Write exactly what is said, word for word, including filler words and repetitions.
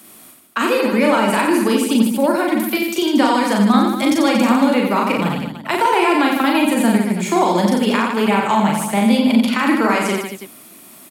I didn't realize I was wasting four hundred fifteen dollars a month until I downloaded Rocket Money. I thought I had my finances under control until the app laid out all my spending and categorized it